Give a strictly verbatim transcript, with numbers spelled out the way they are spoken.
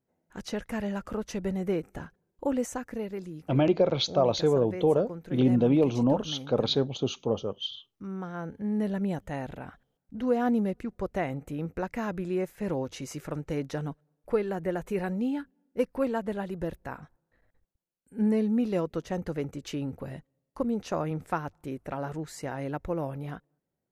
a cercare la croce benedetta o le sacre reliquie. Amèrica restà la seva deutora i li endevia els honors que receba els seus pròcers. Ma nella mia terra due anime più potenti, implacabili e feroci si fronteggiano, quella della tirannia e quella della libertà. Nel milleottocentoventicinque cominciò infatti tra la Russia e la Polonia